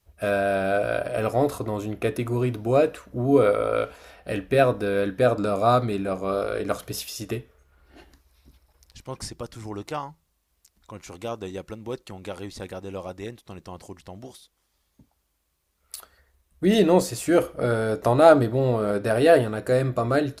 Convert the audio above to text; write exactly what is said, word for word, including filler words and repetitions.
euh, elles rentrent dans une catégorie de boîtes où euh, elles perdent, elles perdent leur âme et leur, euh, et leur spécificité. Je pense que c'est pas toujours le cas, hein. Quand tu regardes, il y a plein de boîtes qui ont gar- réussi à garder leur A D N tout en étant introduites en bourse. Oui, non, c'est sûr, euh, t'en as, mais bon, euh, derrière, il y en a quand même pas mal